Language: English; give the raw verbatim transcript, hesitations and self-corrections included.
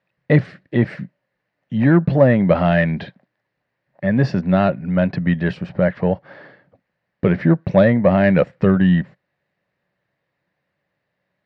if if you're playing behind, and this is not meant to be disrespectful, but if you're playing behind a thirty